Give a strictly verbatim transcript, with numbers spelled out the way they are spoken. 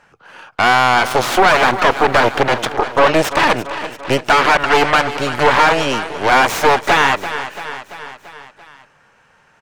Ah, sesuai lah kau dah kena cukup polis kan. Ditahan reman tiga hari. Rasakan.